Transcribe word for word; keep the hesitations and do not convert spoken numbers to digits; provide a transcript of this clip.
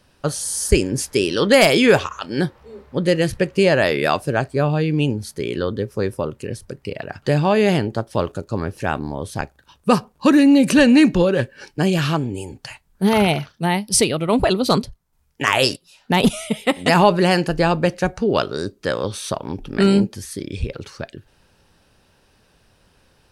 sin stil, och det är ju han. Och det respekterar ju jag, för att jag har ju min stil och det får ju folk respektera. Det har ju hänt att folk har kommit fram och sagt, va? Har du ingen klänning på det? Nej, jag hann inte. Nej, nej. Ser du dem själv och sånt? Nej. Nej. Det har väl hänt att jag har bättrat på lite och sånt, men mm. inte sy helt själv.